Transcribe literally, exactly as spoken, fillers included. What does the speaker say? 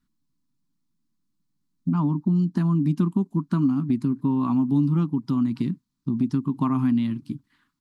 না, ওরকম তেমন বিতর্ক করতাম না। বিতর্ক আমার বন্ধুরা করতো অনেকে। তো বিতর্ক করা হয়নি আরকি।